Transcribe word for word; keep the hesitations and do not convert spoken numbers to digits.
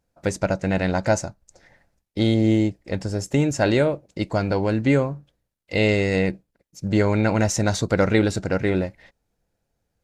pues para tener en la casa. Y entonces Tin salió y cuando volvió, eh, vio una, una escena súper horrible, súper horrible.